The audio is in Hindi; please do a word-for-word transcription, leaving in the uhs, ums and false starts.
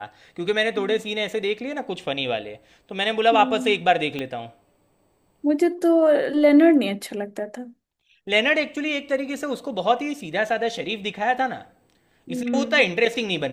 क्योंकि मैंने थोड़े सीन ऐसे देख लिए ना कुछ फनी वाले, तो मैंने बोला वापस से हम्म, एक बार देख लेता हूँ। मुझे तो लेनर्ड नहीं अच्छा लगता था। लेनर्ड एक्चुअली एक तरीके से उसको बहुत ही सीधा साधा शरीफ दिखाया था ना, इसलिए वो उतना हम्म। इंटरेस्टिंग नहीं बन